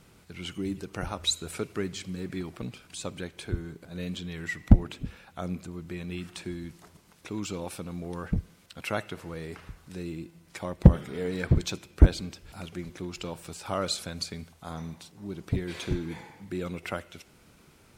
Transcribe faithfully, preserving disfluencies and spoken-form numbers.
It was agreed that perhaps the footbridge may be opened, subject to an engineer's report, and there would be a need to close off in a more attractive way the car park area, which at the present has been closed off with Harris fencing and would appear to be unattractive.